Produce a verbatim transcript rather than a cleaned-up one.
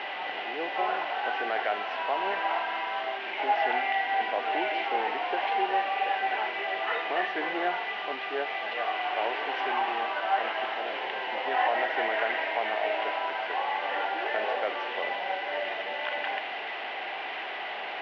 Hierbij, da sind wir ganz vorne. Hier sind ein paar Boots für Lichterspiele. Wir sind hier und hier draußen sind wir ganz vorne. Und hier vorne sind wir ganz vorne auf der Spitze. Ganz, ganz toll.